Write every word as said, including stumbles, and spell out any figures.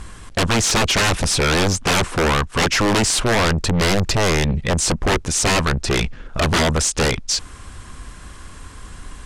Every such officer is therefore virtually sworn to maintain and support the sovereignty of all the states.